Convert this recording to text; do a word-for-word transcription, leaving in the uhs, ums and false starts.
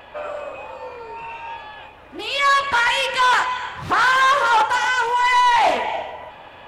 你要把一个好好的安徽